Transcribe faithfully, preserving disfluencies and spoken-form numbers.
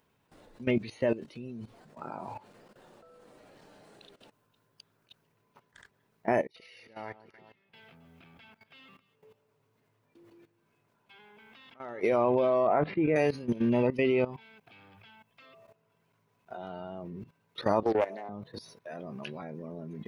Maybe seventeen. Wow. That's shocking. Alright, y'all. Well, I'll see you guys in another video. Um, probably right now, because I don't know why it won't let me do